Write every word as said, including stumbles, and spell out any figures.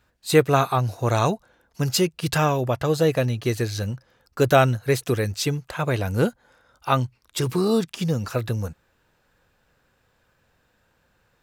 जेब्ला आं हराव मोनसे गिथाव-बाथाव जायगानि गेजेरजों गोदान रेस्टुरेन्टसिम थाबायलाङो, आं जोबोद गिनो ओंखारदोंमोन।